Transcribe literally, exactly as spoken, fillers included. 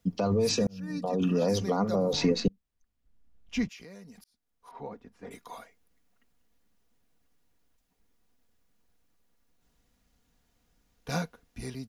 y tal vez en habilidades blandas y así. Чеченец ходит за рекой. Так пели